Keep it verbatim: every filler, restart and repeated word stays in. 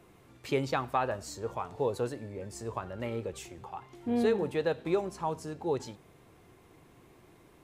偏向发展迟缓或者说是语言迟缓的那一个区块，嗯、所以我觉得不用操之过急。